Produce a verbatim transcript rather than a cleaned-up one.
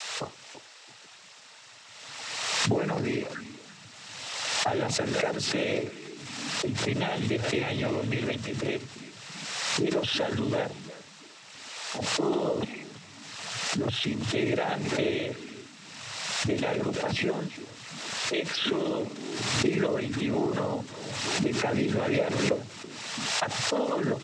Buenos días. Al acercarse el final de este año dos mil veintitrés, quiero saludar a todos los integrantes de la agrupación Éxodo siglo veintiuno de Cabildo Abierto, a todos los